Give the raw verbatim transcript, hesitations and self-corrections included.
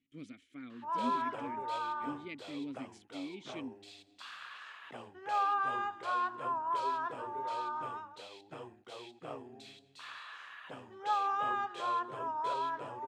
It was a foul deed, and yet there was expiation.